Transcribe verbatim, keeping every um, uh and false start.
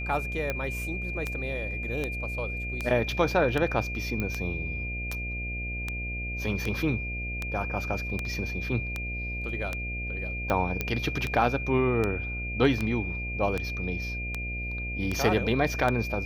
casa que é mais simples, mas também é grande, espaçosa, tipo isso. É, tipo, sabe, já vê aquelas piscinas sem... Sem, sem fim? Aquelas casas que tem piscina sem fim? Tô ligado, tô ligado. Então, é aquele tipo de casa por dois mil dólares por mês. E Caramba. Seria bem mais caro nos Estados